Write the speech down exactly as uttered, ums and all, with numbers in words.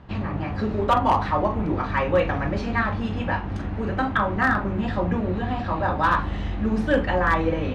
แค่นั้นไงคือกูต้องบอกเขาว่ากูอยู่กับใครเว้ยแต่มันไม่ใช่หน้าที่ที่แบบกูจะต้องเอาหน้ามึงให้เขาดูเพื่อให้เขาแบบว่ารู้สึกอะไรเลย